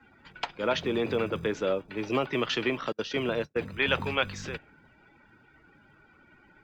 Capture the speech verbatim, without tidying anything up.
גלשתי לאינטרנט דפי זהב, והזמנתי מחשבים חדשים לעסק בלי לקום מהכיסא.